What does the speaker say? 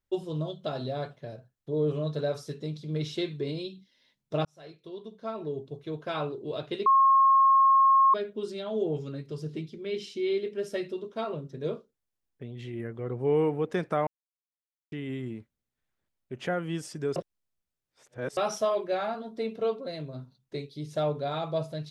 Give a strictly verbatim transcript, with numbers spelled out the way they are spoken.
Ovo não talhar, cara. Pro ovo não talhar, você tem que mexer bem pra sair todo o calor, porque o calor, aquele vai cozinhar o ovo, né? Então você tem que mexer ele pra sair todo o calor, entendeu? Entendi. Agora eu vou, vou tentar um de... Eu te aviso se Deus quiser. Pra salgar não tem problema. Tem que salgar bastante